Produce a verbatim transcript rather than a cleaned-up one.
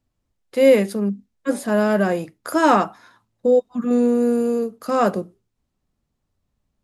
で、その、まず皿洗いか、ホールカード